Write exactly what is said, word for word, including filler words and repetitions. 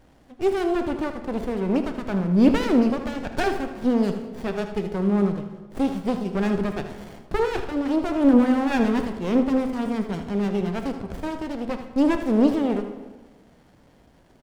以前の時をかける少女を見た方のにばい見応えがある作品に仕上がっていると思うので、ぜひぜひご覧ください。このあのインタビューの模様は長崎エンタメ最前線 エヌアイビー 長崎国際テレビでにがつにじゅうろく